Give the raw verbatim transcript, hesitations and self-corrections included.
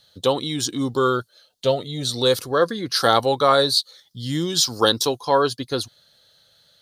Don't use Uber. Don't use Lyft. Wherever you travel, guys, use rental cars because